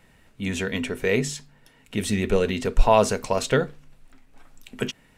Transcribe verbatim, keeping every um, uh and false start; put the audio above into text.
user interface. Gives you the ability to pause a cluster, but